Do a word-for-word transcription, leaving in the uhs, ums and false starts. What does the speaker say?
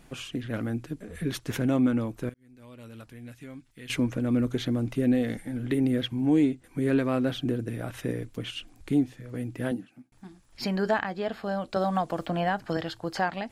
Y realmente este fenómeno que está viendo ahora de la trinación es un fenómeno que se mantiene en líneas muy, muy elevadas desde hace pues quince o veinte años, ¿no? Sin duda, ayer fue toda una oportunidad poder escucharle